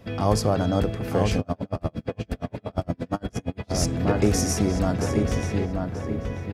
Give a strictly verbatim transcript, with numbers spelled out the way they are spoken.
I also had another professional uh, magazine, which is the A C C magazine.